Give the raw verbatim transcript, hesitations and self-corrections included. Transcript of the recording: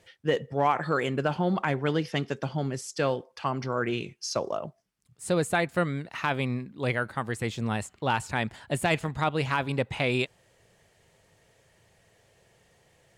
that brought her into the home, I really think that the home is still Tom Girardi solo. So aside from having, like our conversation last last time, aside from probably having to pay